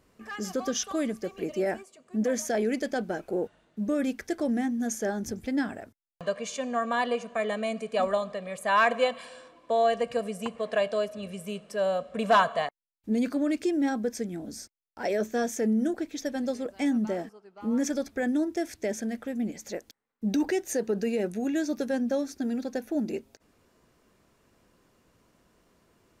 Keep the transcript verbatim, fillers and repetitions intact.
s'do të shkojë në këtë pritje, ndërsa Jurita Tabaku bëri këtë koment në seancën plenare. Do kishte qenë normale që parlamenti t'ia uronte mirëseardhjen, po edhe kjo vizitë po trajtohet si një vizitë private. Në një komunikim me A B C News, ajo tha se nuk e kishte vendosur ende nëse do të pranonte ftesën e kryeministrit. Duket se P D-ja e Vulës do të vendosë në minutat e fundit